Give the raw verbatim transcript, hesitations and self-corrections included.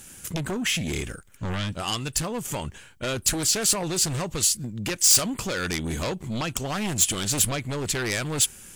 negotiator all right. uh, on the telephone. Uh, to assess all this and help us get some clarity, we hope, Mike Lyons joins us. Mike, military analyst,